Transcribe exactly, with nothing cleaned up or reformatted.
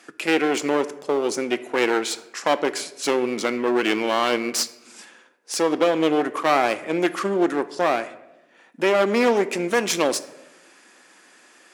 Mercator's, north poles and equators, tropics, zones, and meridian lines. So the bellman would cry, and the crew would reply, "They are merely conventionals."